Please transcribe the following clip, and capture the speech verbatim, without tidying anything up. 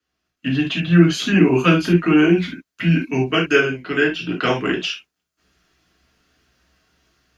Il étudie aussi au Ramsey College puis au Magdalen College de Cambridge.